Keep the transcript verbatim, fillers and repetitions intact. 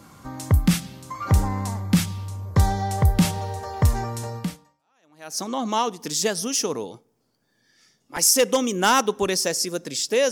É uma reação normal de tristeza. Jesus chorou. Mas ser dominado por excessiva tristeza